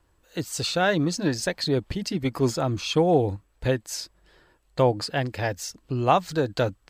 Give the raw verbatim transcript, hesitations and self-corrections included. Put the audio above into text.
It's a shame, isn't it? It's actually a pity because I'm sure pets, dogs and cats loved it.